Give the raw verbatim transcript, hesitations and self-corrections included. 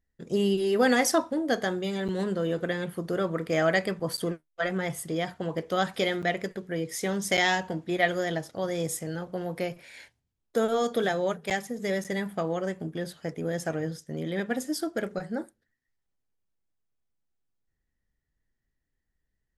Y bueno, eso apunta también el mundo, yo creo, en el futuro, porque ahora que postulas varias maestrías, como que todas quieren ver que tu proyección sea cumplir algo de las O D S, ¿no? Como que todo tu labor que haces debe ser en favor de cumplir su objetivo de desarrollo sostenible. Y me parece súper, pues, ¿no?